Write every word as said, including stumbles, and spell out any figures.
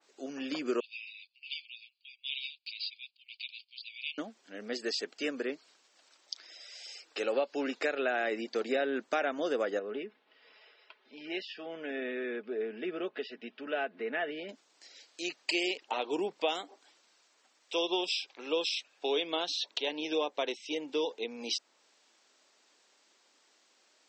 un libro, un libro de poemario que se va a publicar después de verano, en el mes de septiembre, que lo va a publicar la editorial Páramo de Valladolid, y es un eh, libro que se titula De Nadie y que agrupa todos los poemas que han ido apareciendo en mis